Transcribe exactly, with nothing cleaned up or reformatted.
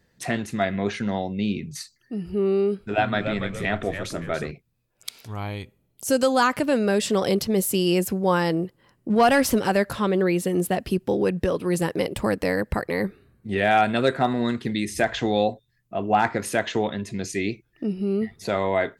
tend to my emotional needs. Mm-hmm. So that might that be an might example, be an example for somebody. For right. So the lack of emotional intimacy is one. What are some other common reasons that people would build resentment toward their partner? Yeah, another common one can be sexual, a lack of sexual intimacy. Mm-hmm. So I,